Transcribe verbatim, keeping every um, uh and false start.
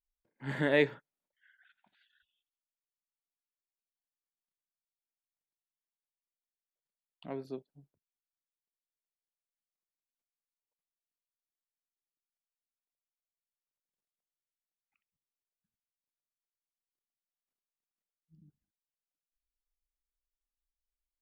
أيوه. آه بالضبط.